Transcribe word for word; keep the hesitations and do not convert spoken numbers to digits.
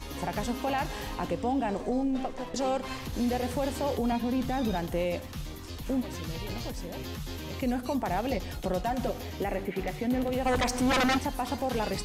fracaso escolar a que pongan un profesor de refuerzo unas horitas durante un mes y medio, no puede ser. Es que no es comparable. Por lo tanto, la rectificación del Gobierno de Castilla-La Mancha pasa por la restricción